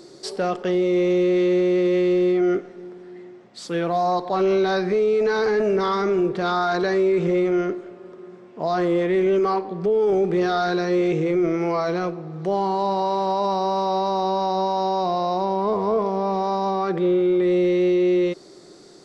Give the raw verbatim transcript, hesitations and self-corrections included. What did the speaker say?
مستقيم صراط الذين أنعمت عليهم غير المغضوب عليهم ولا الضالين.